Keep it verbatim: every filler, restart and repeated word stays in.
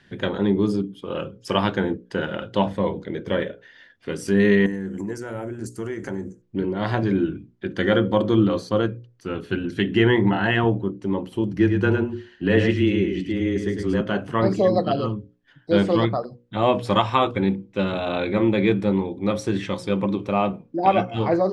ده كان أنهي جزء؟ بص- بصراحة كانت آه، تحفة وكانت رايقة. بس آه، بالنسبة لألعاب الستوري كانت من أحد ال- التجارب برضو اللي أثرت في ال- في الجيمنج معايا، وكنت مبسوط جدا. اللي هي جي تي اي جي تي اي ستة اللي هي بتاعت كنت لسه اقول فرانكلين لك عليه بقى. كنت آه، لسه اقول لك فرانك. عليه اه بصراحة كانت آه، جامدة جدا، ونفس الشخصيات برضو بتلعب لا، لا، عايز بتاعتها. اقول